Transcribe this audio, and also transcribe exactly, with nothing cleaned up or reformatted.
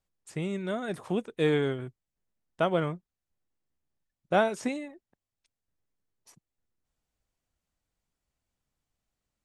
Sí, ¿no? El Hood eh, está bueno. Está, sí,